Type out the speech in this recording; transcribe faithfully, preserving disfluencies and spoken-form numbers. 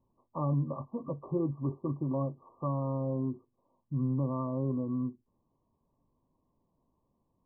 Um, I think the kids were something like five, nine, and